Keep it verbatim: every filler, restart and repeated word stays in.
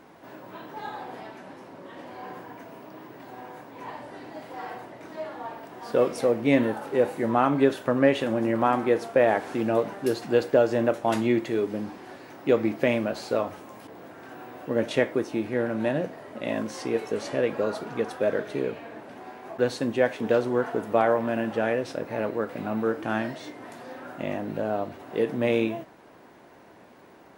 So, so again, if, if your mom gives permission when your mom gets back, you know, this, this does end up on YouTube and you'll be famous. So we're going to check with you here in a minute and see if this headache goes gets better too. This injection does work with viral meningitis. I've had it work a number of times, and uh, it may